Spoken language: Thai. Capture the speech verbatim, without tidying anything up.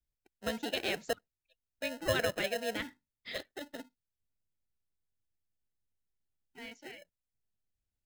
บางทีก็แอบวิ่งพรวดออกไปก็มีนะใช่ใช่